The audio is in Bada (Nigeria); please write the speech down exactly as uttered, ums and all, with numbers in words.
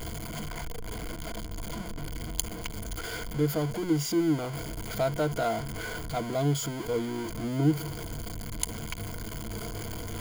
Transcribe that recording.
Befakulisinma katata kablanso oyu nu.